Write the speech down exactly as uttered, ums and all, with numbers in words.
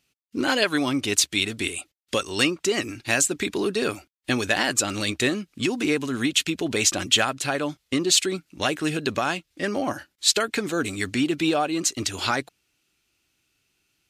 Not everyone gets B two B, but LinkedIn has the people who do. And with ads on LinkedIn, you'll be able to reach people based on job title, industry, likelihood to buy, and more. Start converting your B two B audience into high